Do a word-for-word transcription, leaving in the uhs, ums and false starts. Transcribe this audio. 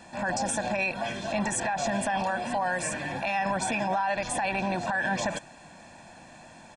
participate in discussions on workforce, and we're seeing a lot of exciting new partnerships.